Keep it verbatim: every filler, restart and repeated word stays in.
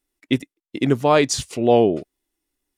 it invites flow.